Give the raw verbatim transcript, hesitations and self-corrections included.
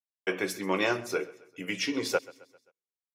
Le testimonianze, i vicini sa-